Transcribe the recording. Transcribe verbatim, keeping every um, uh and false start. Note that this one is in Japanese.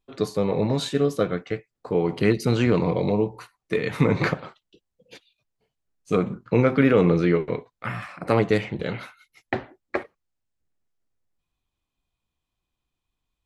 っとその面白さが結構芸術の授業の方がおもろくって、なんか、そう、音楽理論の授業、あー、頭痛い、みたいな。